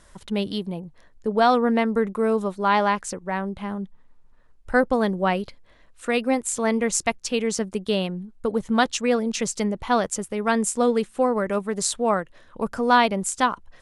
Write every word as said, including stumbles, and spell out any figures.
soft May evening, the well-remembered grove of lilacs at Round Town. Purple and white, fragrant, slender spectators of the game, but with much real interest in the pellets as they run slowly forward over the sward or collide and stop,